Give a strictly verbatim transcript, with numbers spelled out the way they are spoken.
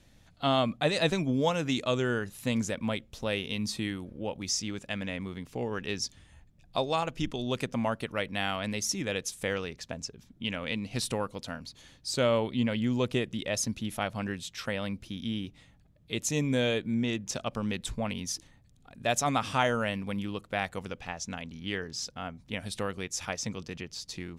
Um, I, th- I think one of the other things that might play into what we see with M and A moving forward is a lot of people look at the market right now and they see that it's fairly expensive, you know, in historical terms. So, you know, you look at the S and P five hundred's trailing P E, it's in the mid to upper mid twenties. That's on the higher end when you look back over the past ninety years. Um, you know, historically, it's high single digits to